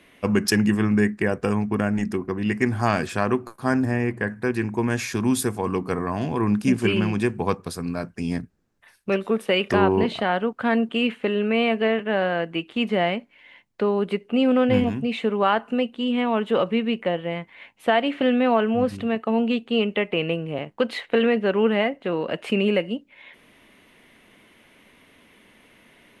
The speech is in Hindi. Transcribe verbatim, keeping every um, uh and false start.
अब बच्चन की फिल्म देख के आता हूँ पुरानी तो कभी, लेकिन हाँ शाहरुख खान है एक एक्टर जिनको मैं शुरू से फॉलो कर रहा हूँ और उनकी जी, फिल्में मुझे बहुत पसंद आती हैं। बिल्कुल सही तो कहा आपने। शाहरुख खान की फिल्में अगर अ, देखी जाए तो जितनी उन्होंने हम्म। अपनी शुरुआत में की हैं और जो अभी भी कर रहे हैं, सारी फिल्में ऑलमोस्ट जी। मैं कहूंगी कि इंटरटेनिंग है। कुछ फिल्में जरूर है जो अच्छी नहीं लगी।